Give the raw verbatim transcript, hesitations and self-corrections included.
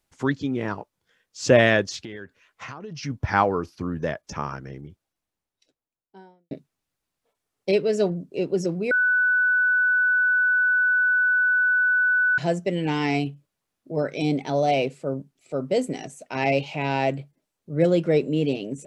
freaking out, sad, scared. How did you power through that time, Amy? Um, it was a, it was a weird. Husband and I were in L A for, for business. I had really great meetings.